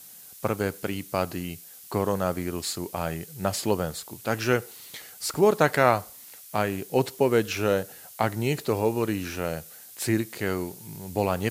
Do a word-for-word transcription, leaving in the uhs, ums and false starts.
prvé prípady koronavírusu aj na Slovensku. Takže skôr taká aj odpoveď, že ak niekto hovorí, že cirkev bola